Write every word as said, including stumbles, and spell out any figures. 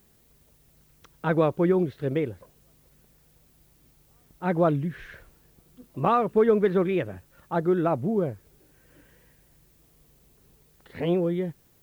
Jeg var på Jungstremel. Jeg var lys. Mar på Jungvel så reda. Jeg var labue. Kring og jeg.